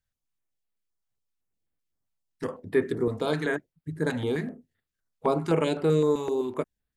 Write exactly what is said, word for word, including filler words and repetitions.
No, te, te preguntaba que la vez que fuiste a la nieve, ¿cuánto rato, cua-